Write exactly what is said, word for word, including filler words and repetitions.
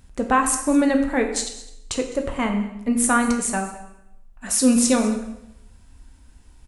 The Basque woman approached, took the pen, and signed herself, Asunción.